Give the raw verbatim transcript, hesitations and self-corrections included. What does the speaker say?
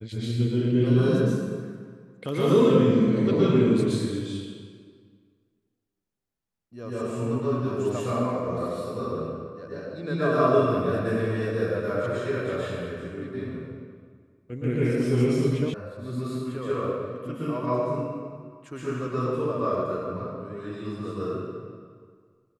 Teşekkür ederim. Evet. Kazanır mıydın? Ne kadar oynamak istiyorsun? Ya, ya sonunda bir de borçlanmak var aslında da. Ya, ya yine de alırdım. Yani denemeye de karşı şeye karşı yapıyor değil mi? Evet, sınırsız bütçe. Sınırsız bütçe var. Bütün altın çocukları toplardı ama. Böyle yıldızları.